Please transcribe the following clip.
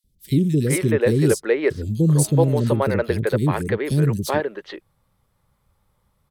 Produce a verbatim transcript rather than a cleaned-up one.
ஃபீல்டுல சில பிளேயர்ஸ் ரொம்ப மோசமா நடந்துக்கிட்டதை பார்க்கவே வெறுப்பா இருந்துச்சு.